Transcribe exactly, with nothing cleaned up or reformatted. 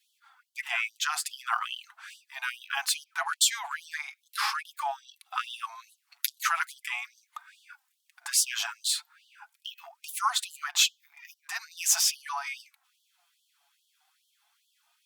a just in their own. You know, and so there were two really critical, um, critical game decisions. You know, the first of which didn't necessarily